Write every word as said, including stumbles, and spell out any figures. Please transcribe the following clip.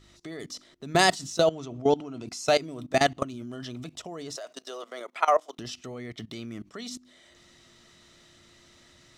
spirits. The match itself was a whirlwind of excitement, with Bad Bunny emerging victorious after delivering a powerful destroyer to Damian Priest.